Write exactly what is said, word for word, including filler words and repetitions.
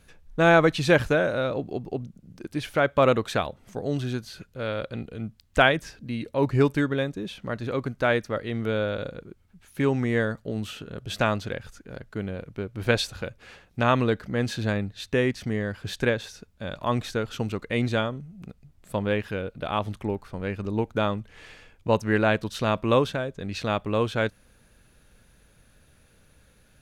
Nou ja, wat je zegt, hè, uh, op, op, op, het is vrij paradoxaal. Voor ons is het uh, een, een tijd die ook heel turbulent is, maar het is ook een tijd waarin we veel meer ons uh, bestaansrecht uh, kunnen be- bevestigen. Namelijk, mensen zijn steeds meer gestrest, uh, angstig, soms ook eenzaam, vanwege de avondklok, vanwege de lockdown, wat weer leidt tot slapeloosheid. En die slapeloosheid